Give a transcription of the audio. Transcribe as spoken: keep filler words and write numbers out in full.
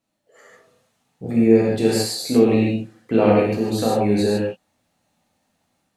We were just slowly plodding through some user